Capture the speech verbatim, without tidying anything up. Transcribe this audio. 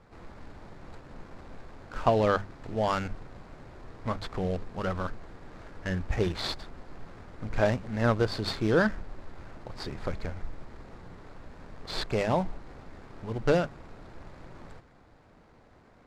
color one. That's cool, whatever. And paste. Okay, now this is here. Let's see if I can scale a little bit.